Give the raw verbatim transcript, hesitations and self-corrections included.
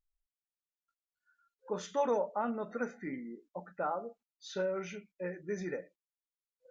Costoro hanno tre figli: Octave, Serge e Désirée.